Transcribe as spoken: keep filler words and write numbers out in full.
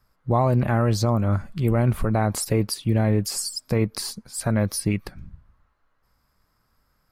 While in Arizona, he ran for that state's United States Senate seat.